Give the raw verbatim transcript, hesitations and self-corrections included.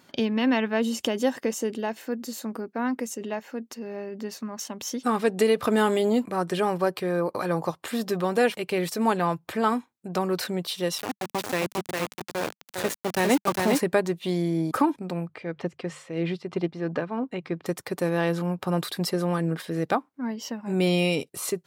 Et même, elle va jusqu'à dire que c'est de la faute de son copain, que c'est de la faute de, de son ancien psy. En fait, dès les premières minutes, bah, déjà, on voit qu'elle a encore plus de bandages et qu'elle, justement, elle est en plein dans l'automutilation. On pense que ça a été, ça a été très spontané. On ne sait pas depuis quand, donc euh, peut-être que ça a juste été l'épisode d'avant et que peut-être que tu avais raison, pendant toute une saison, elle ne le faisait pas. Oui, c'est vrai. Mais c'est